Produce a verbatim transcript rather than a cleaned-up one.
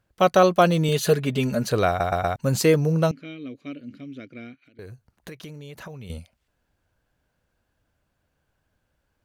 पातालपानीनि सोरगिदिं ओनसोला मोनसे मुंदांखा लावखार ओंखाम जाग्रा आरो ट्रेकिंनि थावनि।